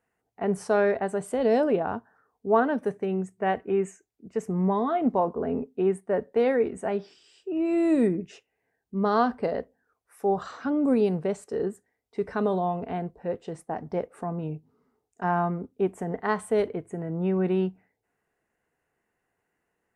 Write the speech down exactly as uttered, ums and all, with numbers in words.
And so, as I said earlier, one of the things that is just mind-boggling is that there is a huge market for hungry investors to come along and purchase that debt from you. Um, it's an asset, it's an annuity.